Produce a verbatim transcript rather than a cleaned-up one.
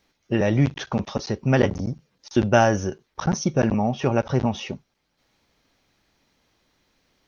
La lutte contre cette maladie se base principalement sur la prévention.